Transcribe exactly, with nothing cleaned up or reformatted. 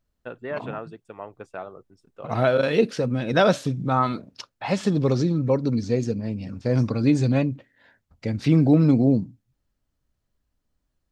هتلاقيه عشان اه عاوز يكسب معاهم كاس العالم ألفين وستة وعشرين. هيكسب ما- لا بس مع بحس ان البرازيل برضه مش زي زمان، يعني فاهم؟ البرازيل زمان كان في نجوم نجوم.